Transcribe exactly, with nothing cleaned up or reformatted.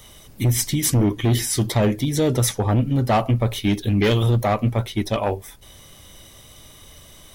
Ist dies möglich, so teilt dieser das vorhandene Datenpaket in mehrere Datenpakete auf.